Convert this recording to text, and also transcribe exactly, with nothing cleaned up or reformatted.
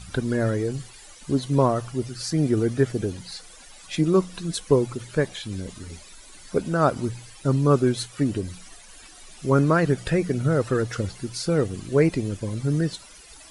to Marian was marked with a singular diffidence. She looked and spoke affectionately, but not with a mother's freedom. One might have taken her for a trusted servant, waiting upon her mistress.